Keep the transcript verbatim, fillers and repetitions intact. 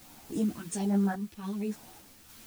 ihm und seinem Mann Paris